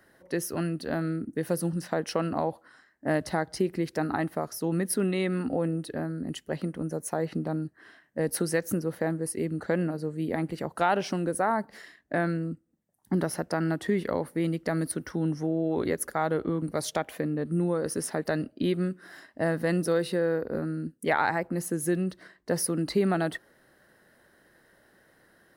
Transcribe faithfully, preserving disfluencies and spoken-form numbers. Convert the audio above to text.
ist. Und ähm, wir versuchen es halt schon auch äh, tagtäglich dann einfach so mitzunehmen und ähm, entsprechend unser Zeichen dann äh, zu setzen, sofern wir es eben können. Also wie eigentlich auch gerade schon gesagt, ähm, und das hat dann natürlich auch wenig damit zu tun, wo jetzt gerade irgendwas stattfindet. Nur es ist halt dann eben, äh, wenn solche ähm, ja, Ereignisse sind, dass so ein Thema natürlich